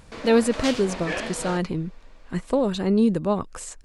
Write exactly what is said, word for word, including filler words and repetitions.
There was a peddler's box beside him. I thought I knew the box.